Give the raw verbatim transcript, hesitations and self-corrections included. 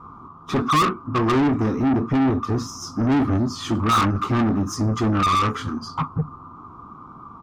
Chaput believed that independentist movements should run candidates in general elections.